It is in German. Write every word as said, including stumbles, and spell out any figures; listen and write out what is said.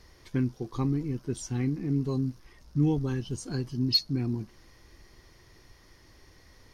Wenn Programme ihr Design ändern, nur weil das alte nicht mehr